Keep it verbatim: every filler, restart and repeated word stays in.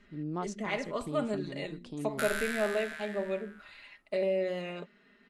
It must انت عارف answer اصلا please and then ال... you ال... came in. فكرتني والله بحاجه برضه. آه...